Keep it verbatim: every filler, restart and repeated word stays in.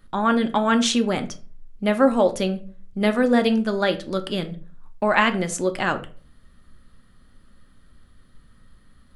On and on she went, never halting, never letting the light look in, or Agnes look out.